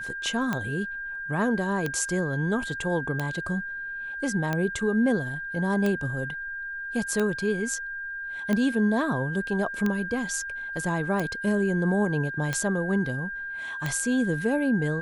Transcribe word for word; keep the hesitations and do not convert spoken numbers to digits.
that Charlie, round-eyed still and not at all grammatical, is married to a miller in our neighbourhood. Yet so it is. And even now, looking up from my desk as I write early in the morning at my summer window, I see the very mill